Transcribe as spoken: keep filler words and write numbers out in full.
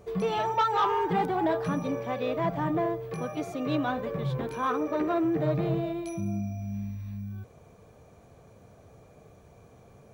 tiếng băng âm ra đôi na khăn din khare ra thana một cái singi mang về Krishna khang băng âm ra